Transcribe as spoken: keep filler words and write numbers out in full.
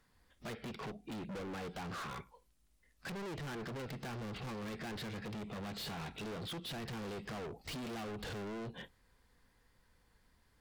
ไปติดคุกอีกบนไม้ต่างหากคณะนิทานกระเบื้องที่ตามมาฟังรายการสารคดีประวัติศาสตร์เรื่องสุดสายทางเลเก่าที่เราถึง